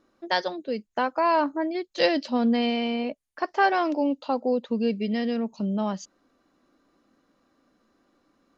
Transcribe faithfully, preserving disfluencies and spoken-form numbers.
달 정도 있다가 한 일주일 전에 카타르 항공 타고 독일 뮌헨으로 건너왔어요.